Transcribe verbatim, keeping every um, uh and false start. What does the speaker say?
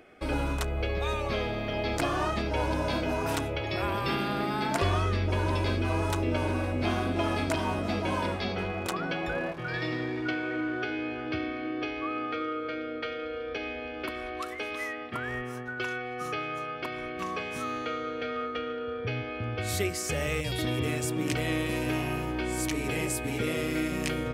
She say I'm speeding, speeding, speeding, speeding.